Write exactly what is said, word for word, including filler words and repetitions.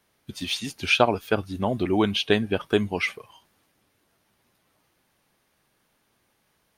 Petit-fils de Charles-Ferdinand de Lowenstein-Wertheim-Rochefort.